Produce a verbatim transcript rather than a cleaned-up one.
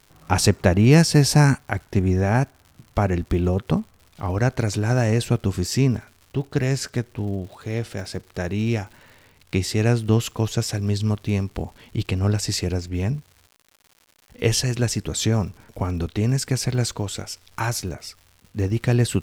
¿Aceptarías esa actividad para el piloto? Ahora traslada eso a tu oficina. ¿Tú crees que tu jefe aceptaría que hicieras dos cosas al mismo tiempo y que no las hicieras bien? Esa es la situación. Cuando tienes que hacer las cosas, hazlas. Dedícale su